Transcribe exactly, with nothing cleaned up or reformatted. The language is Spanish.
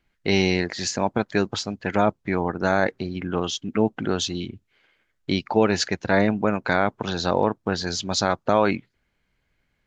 Eh, el sistema operativo es bastante rápido, ¿verdad? Y los núcleos y, y cores que traen, bueno, cada procesador pues es más adaptado y